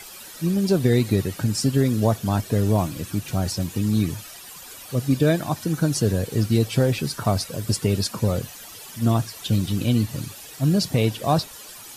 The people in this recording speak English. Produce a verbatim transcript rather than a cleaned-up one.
Humans are very good at considering what might go wrong if we try something new. What we don't often consider is the atrocious cost of the status quo, not changing anything. On this page, ask